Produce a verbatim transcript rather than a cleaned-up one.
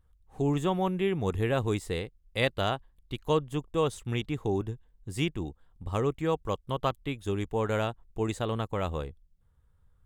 সূৰ্য মন্দিৰ, মধেৰা হৈছে এটা টিকটযুক্ত স্মৃতিসৌধ যিটো ভাৰতীয় প্ৰত্নতাত্ত্বিক জৰীপৰ দ্বাৰা পৰিচালনা কৰা হয়।